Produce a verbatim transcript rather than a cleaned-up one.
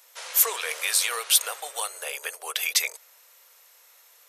Fruling is Europe's number one name in wood heating.